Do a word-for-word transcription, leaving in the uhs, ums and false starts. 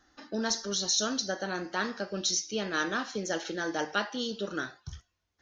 Unes processons de tant en tant que consistien a anar fins al final del pati i tornar.